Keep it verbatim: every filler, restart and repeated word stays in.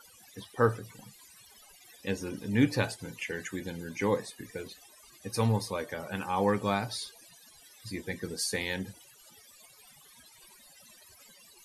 His perfect one. As a New Testament church, we then rejoice because it's almost like a, an hourglass. As you think of the sand